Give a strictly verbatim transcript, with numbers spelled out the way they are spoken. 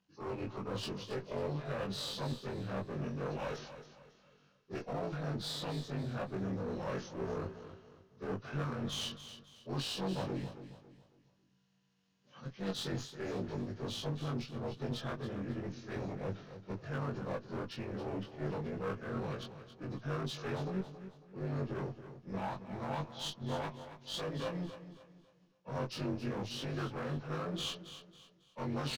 early progressives, they all had something happen in their life. They all had something happen in their life where their parents or somebody, I can't say failed them, because sometimes, you know, things happen and you didn't fail them. Like the parent of that thirteen-year-old kid on the American Airlines. Did the parents fail them? What are they going to do? Not, not, not send them uh, to, you know, see their grandparents? Unless